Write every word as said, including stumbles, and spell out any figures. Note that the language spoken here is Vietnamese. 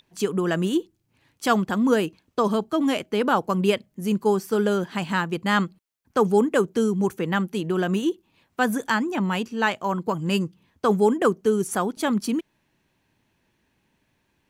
triệu đô la Mỹ. Trong tháng mười, tổ hợp công nghệ tế bào quang điện Jinko Solar Hai Hà Việt Nam, tổng vốn đầu tư một phẩy năm tỷ đô la Mỹ và dự án nhà máy Lion Quảng Ninh, tổng vốn đầu tư sáu trăm chín mươi